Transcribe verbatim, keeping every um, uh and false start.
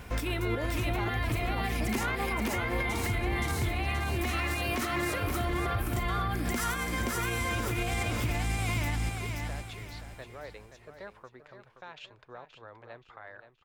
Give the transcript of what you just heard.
Statues and writings had therefore become the fashion throughout the Roman Empire.